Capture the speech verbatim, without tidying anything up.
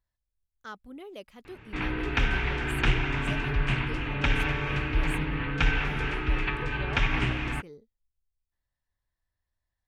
আপোনাৰ লেখাটো ইমানেই মজা লাগিছিল যে মোৰ গোটেই সমাজখন হাঁহি আছিল আৰু মোৰ মনটো বৰ ভাল লাগিছিল।